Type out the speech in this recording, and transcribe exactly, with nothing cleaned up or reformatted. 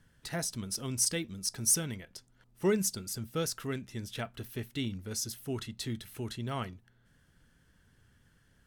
Testament's own statements concerning it. For instance, in First Corinthians chapter fifteen, verses forty-two to forty-nine,